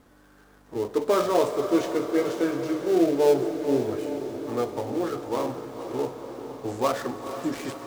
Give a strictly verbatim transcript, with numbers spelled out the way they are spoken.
Вот, то, пожалуйста, точка эр шесть джи о вам в помощь. Она поможет вам, ну, в вашем существовании.